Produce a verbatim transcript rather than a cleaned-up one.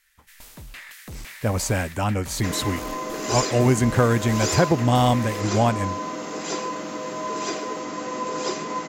That was sad. Dondo seems sweet. Always encouraging. That type of mom that you want in